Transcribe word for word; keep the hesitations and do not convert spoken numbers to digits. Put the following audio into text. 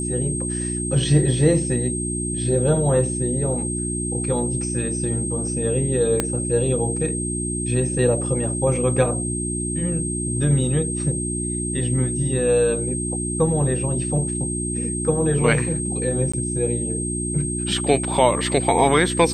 série. J'ai j'ai essayé, j'ai vraiment essayé. On- ok, on dit que c'est c'est une bonne série, euh, ça fait rire, ok. J'ai essayé la première fois, je regarde une, deux minutes et je me dis, euh, mais pour- comment les gens ils font pour, comment les gens ils Ouais, font pour aimer cette série? je comprends, je comprends. En vrai, je pense